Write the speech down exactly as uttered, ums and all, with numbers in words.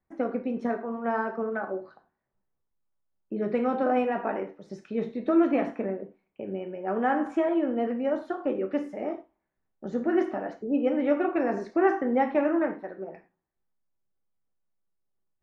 tengo que pinchar con una, con una aguja. Y lo tengo todo ahí en la pared. Pues es que yo estoy todos los días que me, que me, me da una ansia y un nervioso que yo qué sé. No se puede estar así viviendo. Yo creo que en las escuelas tendría que haber una enfermera.